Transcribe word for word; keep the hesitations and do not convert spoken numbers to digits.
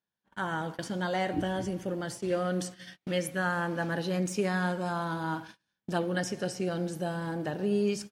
el que són alertes, informacions més d'emergència, d'algunes situacions de risc,